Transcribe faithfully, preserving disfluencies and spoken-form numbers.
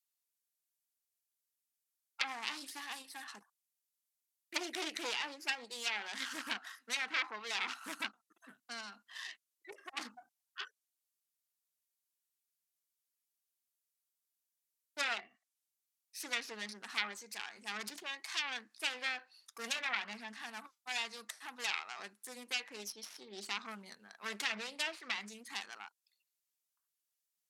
呃，按一翻，按一翻，好的。可以可以可以，按一翻一定要的，没有他活不了。嗯。对。是的是的是的，好，我去找一下。我之前看了在一个国内的网站上看的，后来就看不了了，我最近再可以去试一下后面的，我感觉应该是蛮精彩的了。